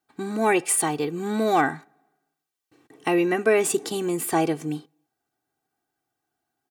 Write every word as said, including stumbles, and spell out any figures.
more excited, more. I remember as he came inside of me.